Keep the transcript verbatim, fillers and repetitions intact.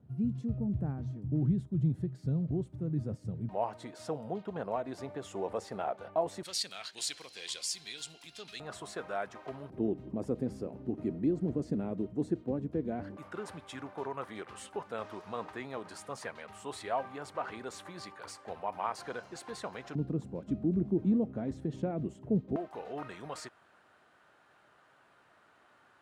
Evite o contágio. O risco de infecção, hospitalização e morte são muito menores em pessoa vacinada. Ao se vacinar, você protege a si mesmo e também a sociedade como um todo. Mas atenção, porque mesmo vacinado, você pode pegar e transmitir o coronavírus. Portanto, mantenha o distanciamento social e as barreiras físicas, como a máscara, especialmente no transporte público e locais fechados, com pouca ou nenhuma segurança.